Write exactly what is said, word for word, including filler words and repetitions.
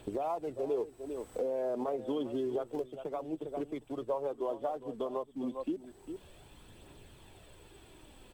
Ligada, entendeu? É, mas hoje já começou a chegar muitas prefeituras ao redor, já ajudando o nosso município.